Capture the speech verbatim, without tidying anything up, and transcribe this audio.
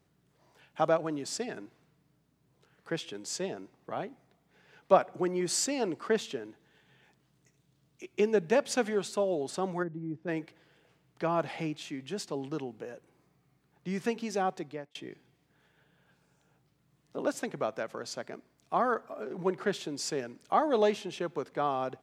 How about when you sin? Christians sin, right? But when you sin, Christian, in the depths of your soul, somewhere do you think God hates you just a little bit? Do you think He's out to get you? Now, let's think about that for a second. Our, uh, when Christians sin, our relationship with God